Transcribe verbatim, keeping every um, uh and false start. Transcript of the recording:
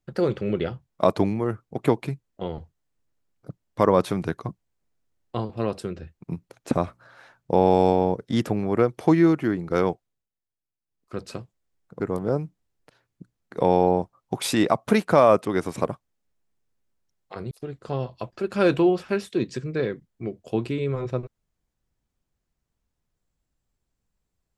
카테고리 동물이야. 아, 동물. 오케이, 오케이. 어, 바로 맞추면 될까? 어, 바로 맞추면 돼. 음. 자, 어, 이 동물은 포유류인가요? 그렇죠. 그러면 어, 혹시 아프리카 쪽에서 살아? 아니, 아프리카, 아프리카에도 살 수도 있지. 근데 뭐 거기만 사는